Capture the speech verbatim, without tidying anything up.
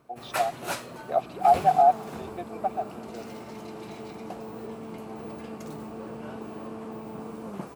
Status, der auf die eine Art geregelt und behandelt wird.